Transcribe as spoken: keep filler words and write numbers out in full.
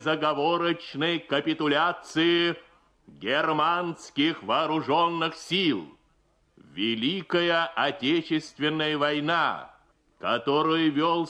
безоговорочной капитуляции германских вооруженных сил. Великая Отечественная война, которую вел